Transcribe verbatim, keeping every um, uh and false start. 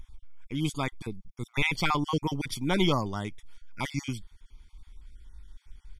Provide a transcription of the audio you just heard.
I used like the, the man-child logo, which none of y'all like. I used